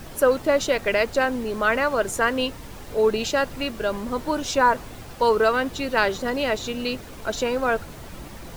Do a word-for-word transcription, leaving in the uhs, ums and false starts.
चौथ्या शेंकड्याच्या निमाण्या वर्सांनी ओडिशांतली ब्रह्मपूर शार पौरवांची राजधानी आशिल्ली अशेंय वळख